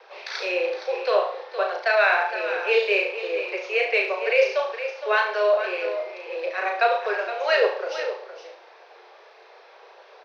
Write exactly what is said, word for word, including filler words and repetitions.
Eh, justo cuando estaba eh, él de, de presidente del Congreso, cuando eh, eh, arrancamos con los nuevos proyectos.